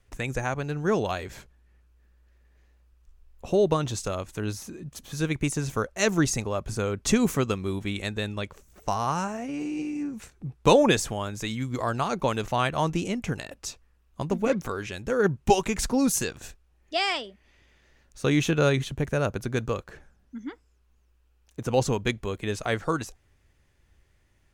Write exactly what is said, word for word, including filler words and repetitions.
things that happened in real life. Whole bunch of stuff. There's specific pieces for every single episode, two for the movie, and then like five bonus ones that you are not going to find on the internet, on the web version. They're book exclusive. Yay! So you should uh, you should pick that up. It's a good book. Mm-hmm. It's also a big book. It is. I've heard it's